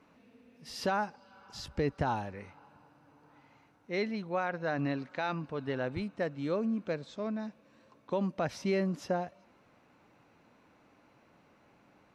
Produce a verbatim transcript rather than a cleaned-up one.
sa aspettare. Egli guarda nel campo della vita di ogni persona con pazienza